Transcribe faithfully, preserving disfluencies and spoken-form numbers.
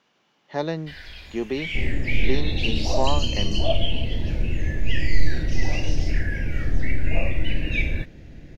Helen Gilbey, Linn In Hua, and